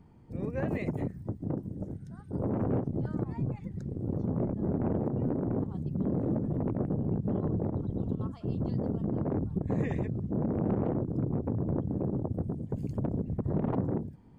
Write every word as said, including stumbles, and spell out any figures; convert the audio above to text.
Oo gani.